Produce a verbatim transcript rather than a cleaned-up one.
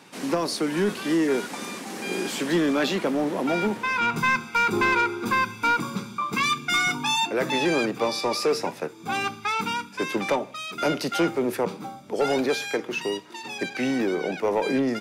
dans ce lieu qui est euh, sublime et magique à mon, à mon goût. La cuisine, on y pense sans cesse en fait. C'est tout le temps. Un petit truc peut nous faire rebondir sur quelque chose. Et puis, euh, on peut avoir une idée